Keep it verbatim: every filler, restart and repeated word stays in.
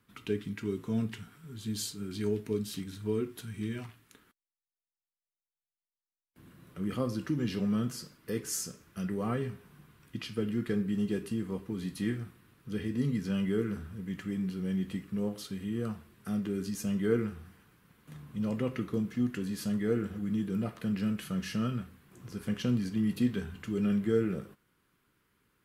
to take into account this uh, zero point six volt here. We have the two measurements, X and Y. Each value can be negative or positive. The heading is the angle between the magnetic north here and uh, this angle. In order to compute this angle, we need an arctangent function. The function is limited to an angle